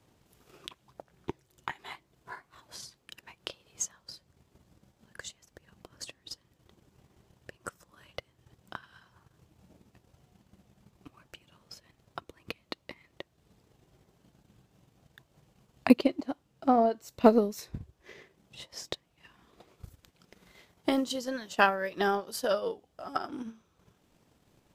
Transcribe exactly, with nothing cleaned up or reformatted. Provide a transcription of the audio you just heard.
I'm at her house. I'm at Katie's house. Look, she has P O posters and Pink Floyd and uh, more Beatles and a blanket and I can't tell. Oh, it's puzzles. Just yeah. And she's in the shower right now, so um.